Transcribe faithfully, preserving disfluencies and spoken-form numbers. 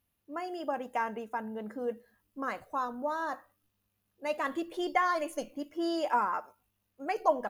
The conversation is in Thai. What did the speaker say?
ไม่มีบริการรีฟันเงินคืนหมายความว่าในการที่พี่ได้ในสิ่งที่พี่อ่าไม่ตรงกับ